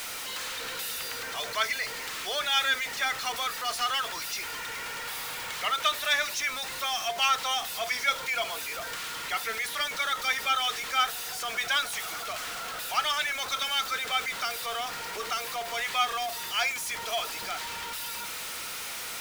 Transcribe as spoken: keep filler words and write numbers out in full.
कहले मो नारे मिथ्या खबर प्रसारण होइछि। गणतंत्र हेउछि मुक्त अबाध अभिव्यक्तिर मंदिर। कैप्टेन मिश्रंकर कहिबार अधिकार संविधान स्वीकृत। मानहानि मोकदमा करिबा भी तांकर ओ तांको परिवार रो आईन सिद्ध अधिकार।